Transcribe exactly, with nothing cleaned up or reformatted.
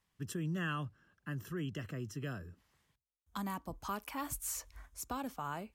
between now and three decades ago. On Apple Podcasts, Spotify,